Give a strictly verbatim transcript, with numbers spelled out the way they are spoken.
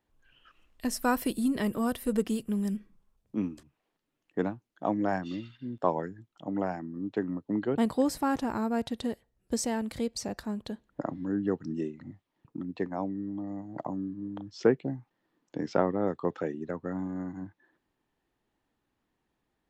Es war für ihn ein Ort für Begegnungen. Ừm, thì đó, ông làm ấy, tội, ông làm chừng mà cũng chết. Mein Großvater arbeitete, bis er an Krebs erkrankte. Ông mới vô bệnh viện, mình chừng ông ông sick á, thì sau đó là cô Thị đâu có